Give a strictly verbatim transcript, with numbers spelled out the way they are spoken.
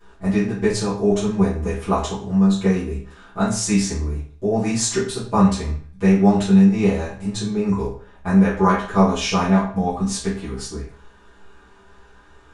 and in the bitter autumn wind they flutter almost gaily, unceasingly, all these strips of bunting, they wanton in the air, intermingle, and their bright colours shine out more conspicuously.